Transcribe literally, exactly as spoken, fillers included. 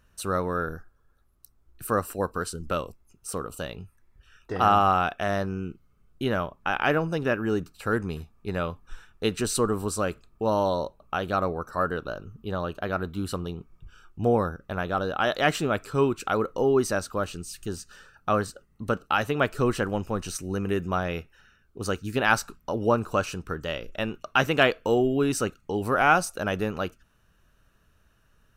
thrower for a four-person boat sort of thing. Damn. Uh, and, you know, I, I don't think that really deterred me, you know. It just sort of was like, well, I got to work harder then. You know, like, I got to do something more, and I got to... I Actually, my coach, I would always ask questions, because I was... But I think my coach at one point just limited my... was like, you can ask one question per day. And I think I always, like, over-asked, and I didn't, like...